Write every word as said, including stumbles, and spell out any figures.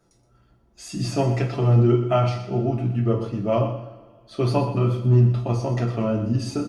six cent quatre-vingt-deux H route du Bas Privas, soixante-neuf mille trois cent quatre-vingt-dix